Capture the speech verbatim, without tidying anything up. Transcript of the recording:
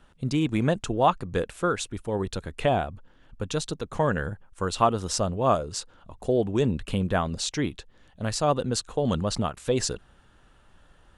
Indeed, we meant to walk a bit first before we took a cab, but just at the corner, for as hot as the sun was, a cold wind came down the street, and I saw that Miss Coleman must not face it.